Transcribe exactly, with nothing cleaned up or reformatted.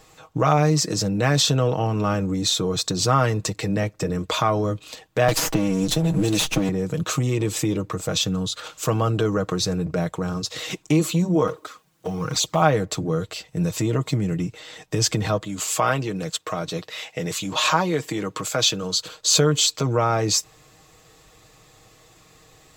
Rise is a national online resource designed to connect and empower backstage and administrative and creative theater professionals from underrepresented backgrounds. If you work or aspire to work in the theater community, this can help you find your next project. And if you hire theater professionals, search the Rise